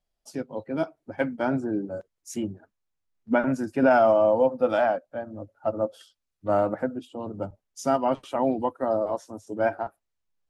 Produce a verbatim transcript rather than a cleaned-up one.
مصيف او كده بحب انزل سين يعني. بنزل كده وافضل قاعد فاهم، ما بتحركش. ب- بحب الشعور ده، بس انا ما بعرفش اعوم وبكره اصلا السباحه.